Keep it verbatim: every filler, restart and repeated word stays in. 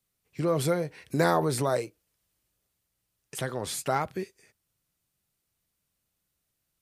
You know what I'm saying? Now it's like, is I gonna stop it?